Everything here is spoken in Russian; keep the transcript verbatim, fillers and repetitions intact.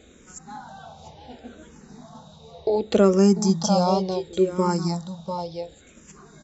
утро леди диана в дубае